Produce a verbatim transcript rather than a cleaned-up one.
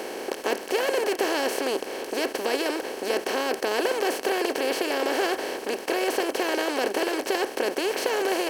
अत्यानन्दितः अस्मि यत् वयं यथा कालं वस्त्राणि प्रेषयामः विक्रयसङ्ख्यानां वर्धनं च प्रतीक्षामहे।